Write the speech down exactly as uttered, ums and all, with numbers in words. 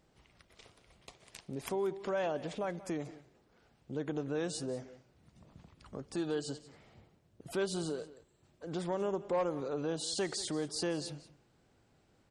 Before we pray, I'd just like to look at a verse there, or two verses. The first is just one little part of verse six where it says,